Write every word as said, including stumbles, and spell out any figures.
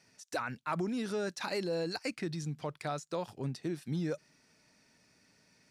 Dann abonniere, teile, like diesen Podcast doch und hilf mir,